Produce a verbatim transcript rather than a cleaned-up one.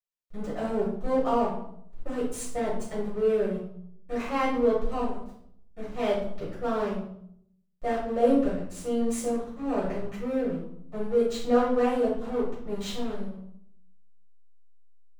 And oh, go on, right spent and weary, her hand will pause, her head decline. That labour seems so hard and dreary, on which no ray of hope may shine.